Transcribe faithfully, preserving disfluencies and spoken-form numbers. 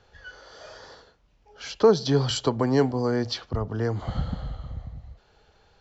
что сделать чтобы не было этих проблем